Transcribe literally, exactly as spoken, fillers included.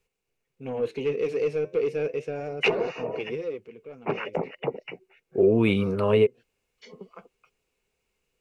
No, es que yo- esa, esa, esa, esa saga, como que dice de película no la he visto. Uy, no, oye,